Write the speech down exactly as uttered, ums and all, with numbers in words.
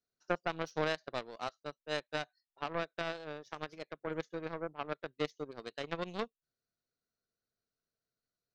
আস্তে, আস্তে আমরা সরে আসতে পারবো। আস্তে, আস্তে একটা ভালো একটা আ সামাজিক একটা পরিবেশ তৈরি হবে, ভালো একটা দেশ তৈরি হবে। তাই না বন্ধু?